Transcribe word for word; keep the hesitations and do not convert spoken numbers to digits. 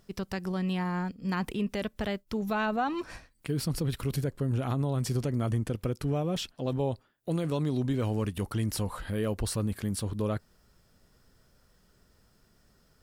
to tak len ja nadinterpretovávam. Keby som chcel byť krutý, tak poviem, že áno, len si to tak nadinterpretovávaš, lebo ono je veľmi ľúbivé hovoriť o klincoch, hej, o posledných klincoch do rak.